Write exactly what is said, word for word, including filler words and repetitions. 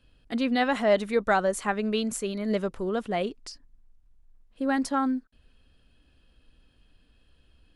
And you've never heard of your brothers having been seen in Liverpool of late?" he went on.